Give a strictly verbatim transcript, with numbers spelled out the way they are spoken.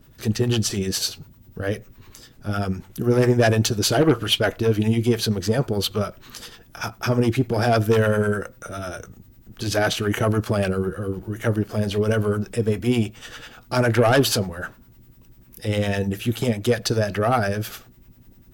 contingencies, right? Um, relating that into the cyber perspective, you know, you gave some examples, but how many people have their uh, disaster recovery plan or, or recovery plans or whatever it may be on a drive somewhere? And if you can't get to that drive,